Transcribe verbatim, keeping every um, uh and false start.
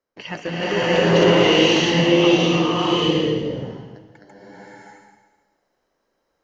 has a middle age.